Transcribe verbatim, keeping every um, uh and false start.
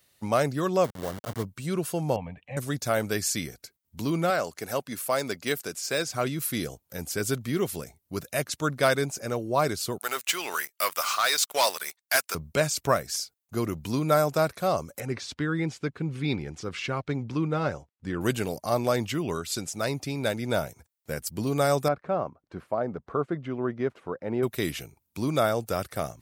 Remind your loved one of a beautiful moment every time they see it. Blue Nile can help you find the gift that says how you feel and says it beautifully, with expert guidance and a wide assortment of jewelry of the highest quality at the best price. Go to Blue Nile dot com and experience the convenience of shopping Blue Nile, the original online jeweler since nineteen ninety-nine. That's Blue Nile dot com to find the perfect jewelry gift for any occasion. Blue Nile dot com.